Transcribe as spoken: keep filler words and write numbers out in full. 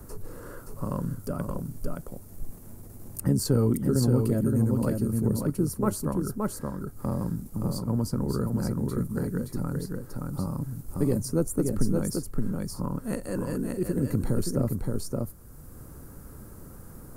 um, dipole. Um, dipole. And so you're going to so look at an intermolecular force, which is much stronger, much stronger, um, almost, um, almost an order of magnitude greater at times. Greater at times. Um, again, so that's that's again, pretty so nice. That's, that's pretty nice. Uh, and, and, and, and if you're going to compare stuff, compare stuff.